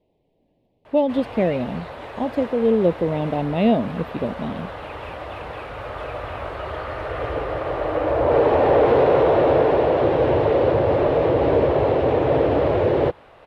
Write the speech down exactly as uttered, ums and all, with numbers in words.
Well, just carry on. I'll take a little look around on my own, if you don't mind.